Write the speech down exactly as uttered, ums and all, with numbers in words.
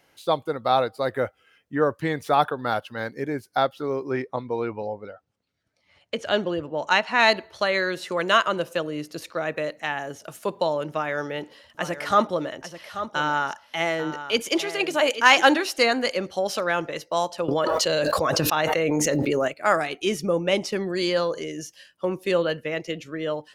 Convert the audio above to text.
something about it. It's like a European soccer match, man. It is absolutely unbelievable over there. It's unbelievable. I've had players who are not on the Phillies describe it as a football environment, as a compliment. As a compliment. Uh, and uh, it's interesting because I, I understand the impulse around baseball to want to quantify things and be like, all right, is momentum real? Is home field advantage real?